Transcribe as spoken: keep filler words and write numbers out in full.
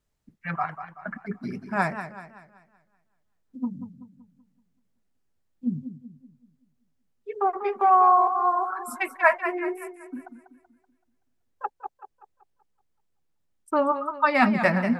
れは、比較的、はい。うんうん。ピコピコー、正解です。そう、やみたいなね。